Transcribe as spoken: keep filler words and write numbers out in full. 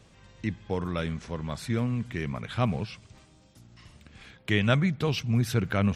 y por la información que manejamos, que en ámbitos muy cercanos